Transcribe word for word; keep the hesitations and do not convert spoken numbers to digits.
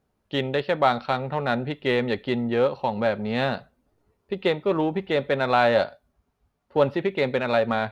กินได้แค่บางครั้งเท่านั้นพี่เกมอย่ากินเยอะของแบบเนี้ยพี่เกมก็รู้พี่เกมเป็นอะไรอ่ะทวนซิพี่เกมเป็นอะไรมา